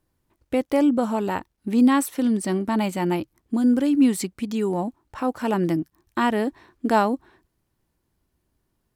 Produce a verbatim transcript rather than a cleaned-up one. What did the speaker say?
पेटेल बहलआ वीनास फिल्म्सजों बानायजानाय मोनब्रै मिउजिक भिडिअ'आव फाव खालामदों आरो गाव